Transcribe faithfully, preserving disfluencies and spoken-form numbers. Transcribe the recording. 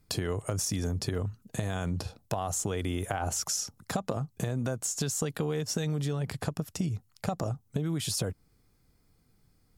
two of season two. And Boss Lady asks, cuppa. And that's just like a way of saying, would you like a cup of tea? Cuppa. Maybe we should start